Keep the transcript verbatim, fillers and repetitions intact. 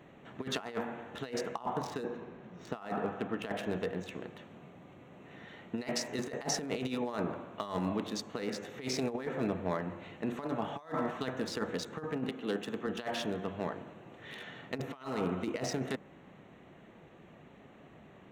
which I have placed opposite side of the projection of the instrument. Next is the S M eighty-one, um, which is placed facing away from the horn in front of a hard reflective surface perpendicular to the projection of the horn. And finally, the S M fifty